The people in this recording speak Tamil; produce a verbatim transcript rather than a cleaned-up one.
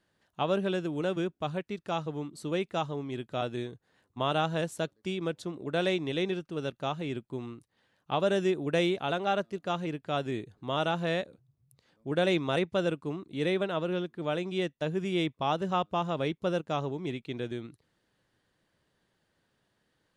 அவர்களது உணவு பகட்டிற்காகவும் சுவைக்காகவும் இருக்காது, மாறாக சக்தி மற்றும் உடலை நிலைநிறுத்துவதற்காக இருக்கும். அவரது உடை அலங்காரத்திற்காக இருக்காது, மாறாக உடலை மறைப்பதற்கும் இறைவன் அவர்களுக்கு வழங்கிய தகுதியை பாதுகாப்பாக வைப்பதற்காகவும் இருக்கின்றது.